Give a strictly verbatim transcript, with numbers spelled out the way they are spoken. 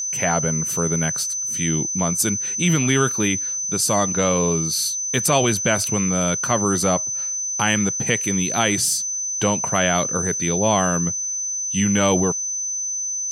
cabin for the next few months. And even lyrically, the song goes, it's always best when the cover's up. I am the pick in the ice. Don't cry out or hit the alarm. You know we're